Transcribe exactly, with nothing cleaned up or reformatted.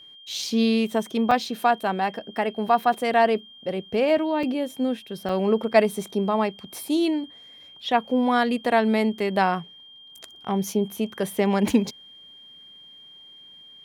Și s-a schimbat și fața mea, care cumva fața era reperul, I guess, nu știu, sau un lucru care se schimba mai puțin și acum, literalmente, da, am simțit că semăn din